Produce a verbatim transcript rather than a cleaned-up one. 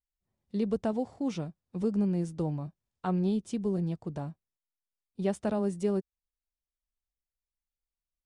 Либо того хуже, выгнаны из дома, а мне идти было некуда. Я старалась делать